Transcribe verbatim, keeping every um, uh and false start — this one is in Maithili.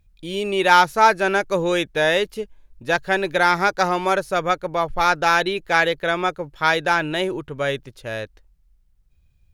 ई निराशाजनक होइत अछि जखन ग्राहक हमर सभक वफादारी कार्यक्रमक फायदा नहि उठबैत छथि।